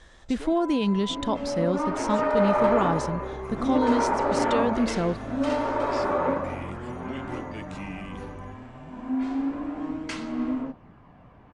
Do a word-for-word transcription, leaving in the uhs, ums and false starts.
Before the English topsails had sunk beneath the horizon, the colonists bestirred themselves.